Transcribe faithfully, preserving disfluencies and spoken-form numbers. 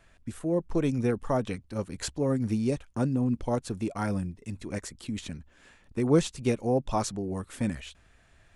Before putting their project of exploring the yet unknown parts of the island into execution, they wished to get all possible work finished.